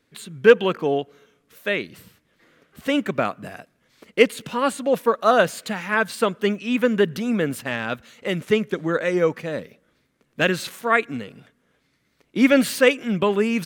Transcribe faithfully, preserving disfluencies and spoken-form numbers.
It's biblical faith. Think about that. It's possible for us to have something even the demons have and think that we're A-okay. That is frightening. Even Satan believes